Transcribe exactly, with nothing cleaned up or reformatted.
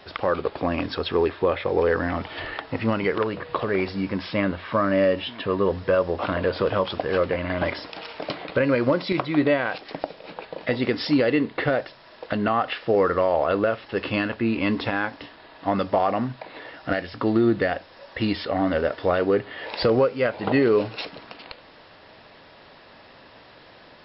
is part of the plane, so it's really flush all the way around. If you want to get really crazy, you can sand the front edge to a little bevel kind of, so it helps with the aerodynamics. But anyway, once you do that, as you can see, I didn't cut a notch for it at all. I left the canopy intact on the bottom, and I just glued that piece on there, that plywood. So what you have to do